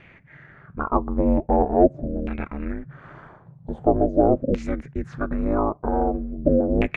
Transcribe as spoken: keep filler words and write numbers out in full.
maar ook weer uh, hulp onder de ander. Dus voor mezelf is het iets wat heel uh, belangrijk